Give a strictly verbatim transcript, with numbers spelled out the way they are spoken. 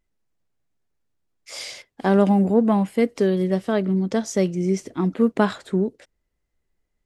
Alors en gros, bah, en fait, heu, les affaires réglementaires, ça existe un peu partout.